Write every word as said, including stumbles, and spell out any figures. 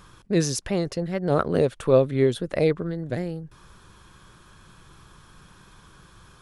Missus Panton had not lived twelve years with Abram in vain.